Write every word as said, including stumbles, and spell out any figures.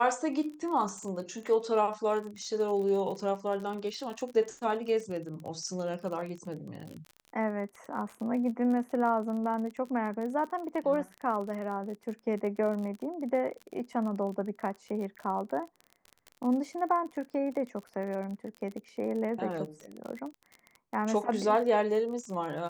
Kars'a gittim aslında çünkü o taraflarda bir şeyler oluyor. O taraflardan geçtim ama çok detaylı gezmedim. O sınıra kadar gitmedim yani. Evet, aslında gidilmesi lazım. Ben de çok merak ediyorum. Zaten bir tek Evet. orası kaldı herhalde Türkiye'de görmediğim. Bir de İç Anadolu'da birkaç şehir kaldı. Onun dışında ben Türkiye'yi de çok seviyorum. Türkiye'deki şehirleri de çok Evet. seviyorum. Yani Çok mesela bir- güzel yerlerimiz var.